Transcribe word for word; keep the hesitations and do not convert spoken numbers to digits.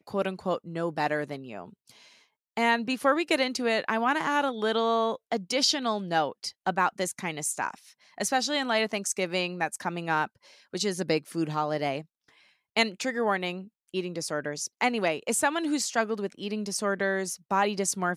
quote unquote know better than you. And before we get into it, I want to add a little additional note about this kind of stuff, especially in light of Thanksgiving that's coming up, which is a big food holiday. And trigger warning, eating disorders. Anyway, as someone who's struggled with eating disorders, body dysmorphia,